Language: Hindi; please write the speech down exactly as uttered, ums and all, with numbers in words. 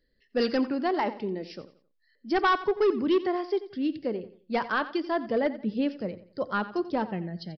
Welcome to the life trainer show. जब आपको कोई बुरी तरह से ट्रीट करे या आपके साथ गलत बिहेव करे तो आपको क्या करना चाहिए?